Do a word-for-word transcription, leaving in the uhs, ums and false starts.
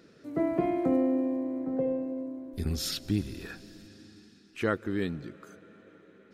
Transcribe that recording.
Инспирия. Чак Вендик.